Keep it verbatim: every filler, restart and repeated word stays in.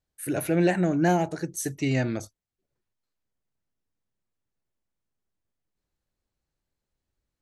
في الافلام اللي احنا قلناها اعتقد ست ايام مثلا.